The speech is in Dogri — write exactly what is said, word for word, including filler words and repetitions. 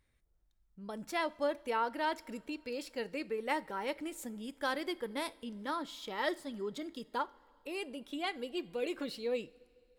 मंचै उप्पर त्यागराज कृति पेश करदे बेल्लै गायक ने संगीतकारें दे कन्नै इन्ना शैल संयोजन कीता, एह् दिक्खियै मिगी बड़ी खुशी होई।